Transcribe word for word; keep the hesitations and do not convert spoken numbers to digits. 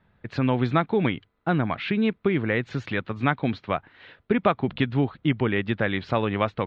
Это новый знакомый, а на машине появляется след от знакомства. При покупке двух и более деталей в салоне «Восток»